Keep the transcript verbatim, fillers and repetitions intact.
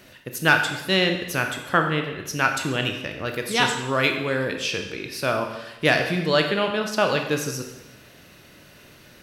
It's not too thin. It's not too carbonated. It's not too anything. Like, it's yeah. just right where it should be. So, yeah, if you like an oatmeal stout, like, this is